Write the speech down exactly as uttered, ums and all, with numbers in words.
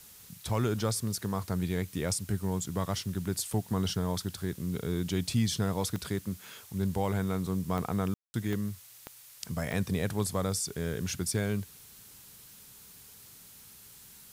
tolle Adjustments gemacht, haben wir direkt die ersten Pick-and-Rolls überraschend geblitzt. Vogtmann ist schnell rausgetreten, äh, J T ist schnell rausgetreten, um den Ballhändlern so mal einen anderen Look zu geben. Bei Anthony Edwards war das äh, im Speziellen.